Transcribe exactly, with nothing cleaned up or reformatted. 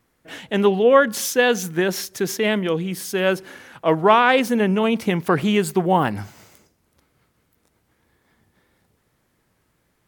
And the Lord says this to Samuel. He says, arise and anoint him, for he is the one.